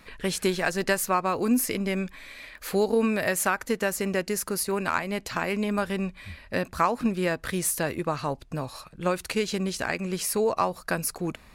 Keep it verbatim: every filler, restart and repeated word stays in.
Richtig, also das war bei uns in dem Forum, äh, sagte das in der Diskussion eine Teilnehmerin, äh, brauchen wir Priester überhaupt noch? Läuft Kirche nicht eigentlich so auch ganz gut?